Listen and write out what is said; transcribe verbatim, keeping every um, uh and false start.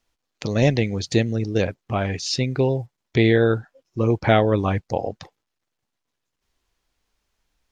The landing was dimly lit by a single, bare, low-power light bulb.